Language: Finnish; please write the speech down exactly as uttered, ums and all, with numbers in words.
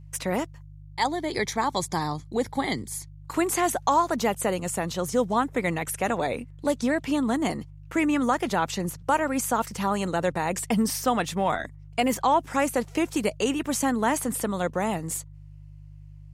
Trip? Elevate your travel style with Quince. Quince has all the jet-setting essentials you'll want for your next getaway, like European linen, premium luggage options, buttery soft Italian leather bags, and so much more. And is all priced at fifty to eighty percent less than similar brands.